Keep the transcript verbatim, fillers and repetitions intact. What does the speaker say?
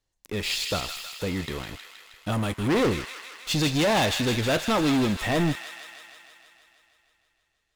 ish stuff that you're doing. And I'm like, really? She's like, yeah. She's like, if that's not what you intend